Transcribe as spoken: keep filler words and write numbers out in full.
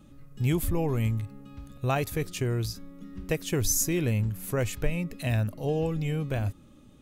new flooring, light fixtures, texture ceiling, fresh paint and all new bath.